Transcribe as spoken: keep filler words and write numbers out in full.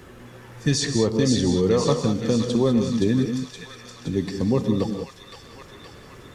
Tisekwar timezwura atenta nettwamdel deg tmurt n Leqbayel.